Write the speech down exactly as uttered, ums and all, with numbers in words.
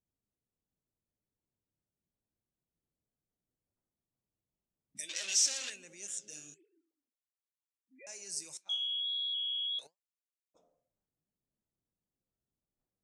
الإنسان اللي بيخدم جايز يحقق